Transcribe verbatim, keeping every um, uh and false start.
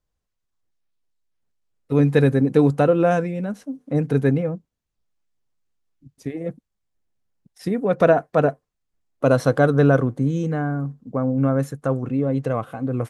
¿Tú entreteni- ¿Te gustaron las adivinanzas? Entretenido. Sí, sí, pues para, para, para sacar de la rutina, cuando uno a veces está aburrido ahí trabajando en la